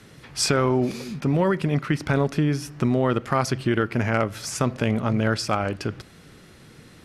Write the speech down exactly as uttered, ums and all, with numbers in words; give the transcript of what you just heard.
So the more we can increase penalties, the more the prosecutor can have something on their side to